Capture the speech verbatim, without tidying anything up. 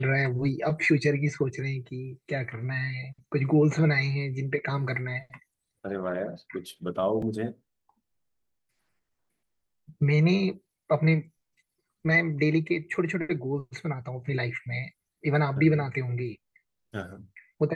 रहा है, वही अब फ्यूचर की सोच रहे हैं कि क्या करना है, कुछ गोल्स बनाए हैं जिन पे काम करना है। अरे वाह यार, कुछ बताओ मुझे। मैंने अपने मैं डेली के छोटे छोटे गोल्स बनाता हूँ अपनी लाइफ में। इवन आप भी हाँ बनाते होंगे। हाँ। होता